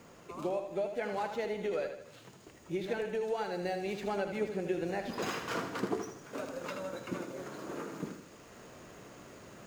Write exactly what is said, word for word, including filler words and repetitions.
Go, go up there and watch Eddie do it. He's going to do one, and then each one of you can do the next one.